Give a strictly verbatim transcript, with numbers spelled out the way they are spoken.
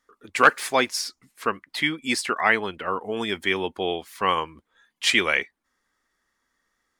direct flights from to Easter Island are only available from Chile.